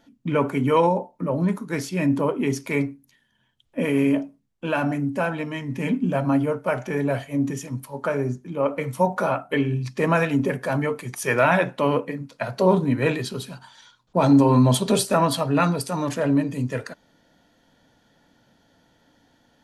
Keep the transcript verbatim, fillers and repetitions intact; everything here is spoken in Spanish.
Lo que yo, lo único que siento es que eh, lamentablemente la mayor parte de la gente se enfoca, des- lo, enfoca el tema del intercambio que se da a, todo- en- a todos niveles. O sea, cuando nosotros estamos hablando, estamos realmente intercambiando